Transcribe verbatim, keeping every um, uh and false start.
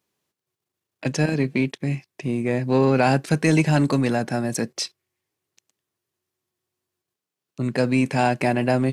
अच्छा, रिपीट पे। ठीक है, वो राहत फतेह अली खान को मिला था मैं सच। उनका भी था कनाडा में